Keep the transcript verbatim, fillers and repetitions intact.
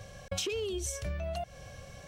Cheese.